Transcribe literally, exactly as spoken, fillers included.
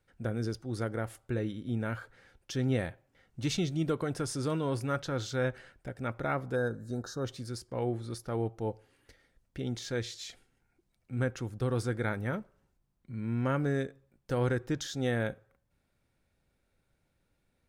dany zespół zagra w play-inach czy nie. dziesięć dni do końca sezonu oznacza, że tak naprawdę w większości zespołów zostało po pięć sześć meczów do rozegrania. Mamy teoretycznie